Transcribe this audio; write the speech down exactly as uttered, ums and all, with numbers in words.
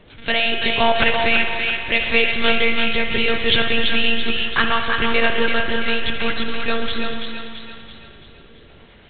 Frente com o prefeito, prefeito Manderlin de Abreu, seja bem-vindo. A nossa primeira dama também de Porto dos Gaúchos.